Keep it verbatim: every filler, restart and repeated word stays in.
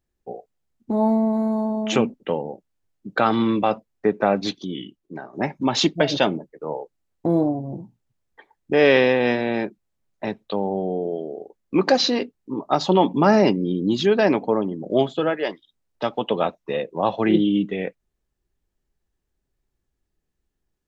おちょっー、と頑張ってた時期なのね。まあ失敗しちゃうんだけど。おー、で、えっと、昔、あ、その前ににじゅう代の頃にもオーストラリアに行ったことがあって、ワーホリで。